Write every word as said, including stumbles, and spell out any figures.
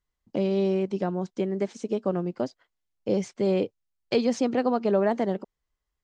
eh, digamos, tienen déficit económicos, este, ellos siempre como que logran tener